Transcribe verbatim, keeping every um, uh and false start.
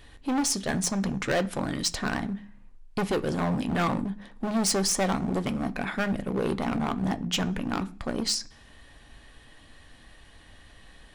He must have done something dreadful in his time, if it was only known, when he was so set on living like a hermit away down on that jumping-off place.